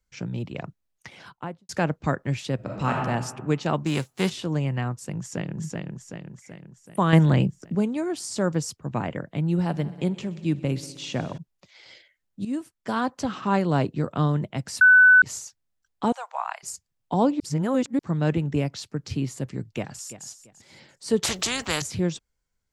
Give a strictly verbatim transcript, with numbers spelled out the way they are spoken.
social media. I just got a partnership, a podcast, which I'll be officially announcing soon, soon, soon, soon, soon. Finally, when you're a service provider and you have an interview-based show, you've got to highlight your own expertise. Otherwise, all you're doing is promoting the expertise of your guests. So to do this, here's